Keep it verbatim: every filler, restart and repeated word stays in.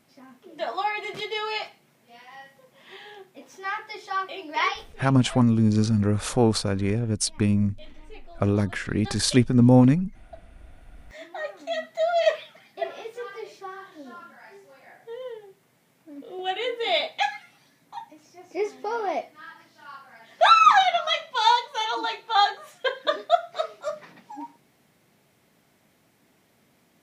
Shocking. Laura, did you do it? Yes. It's not the shocking, right? How much one loses under a false idea of it's being a luxury to sleep in the morning. I can't do it. It isn't the shocking. What is it? It's just, just pull it. Ah, I don't like bugs. I don't like bugs.